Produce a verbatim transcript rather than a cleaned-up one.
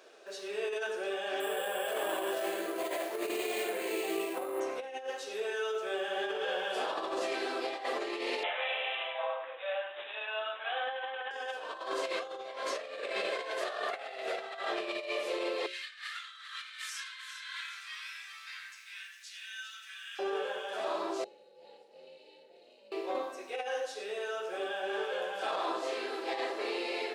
Together, children. Don't you get weary.